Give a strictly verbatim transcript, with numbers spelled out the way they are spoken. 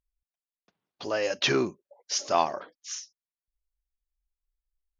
Player two starts.